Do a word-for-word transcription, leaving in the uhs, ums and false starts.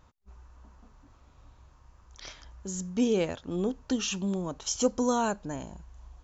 сбер ну ты жмот все платное